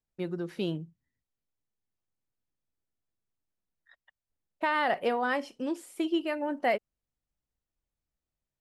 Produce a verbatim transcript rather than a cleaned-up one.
Amigo do fim. Cara, eu acho, não sei o que que acontece.